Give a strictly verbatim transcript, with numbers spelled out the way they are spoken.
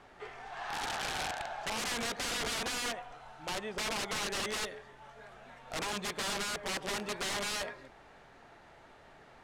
सारे नेता लोग आए, बाजी साहब आगे आ जाइए। अरुण जी कहाँ है, पासवान जी कहाँ है?